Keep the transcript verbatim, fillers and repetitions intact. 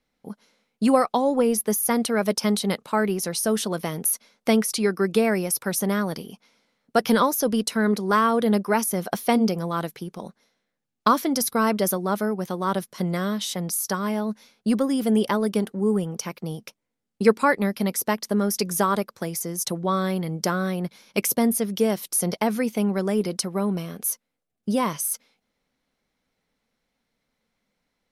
You are always the center of attention at parties or social events, thanks to your gregarious personality, but can also be termed loud and aggressive, offending a lot of people. Often described as a lover with a lot of panache and style, you believe in the elegant wooing technique. Your partner can expect the most exotic places to wine and dine, expensive gifts, and everything related to romance. Yes,